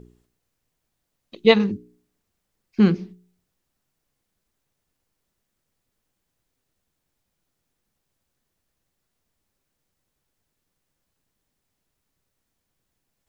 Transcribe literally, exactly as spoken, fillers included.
Ya, hı.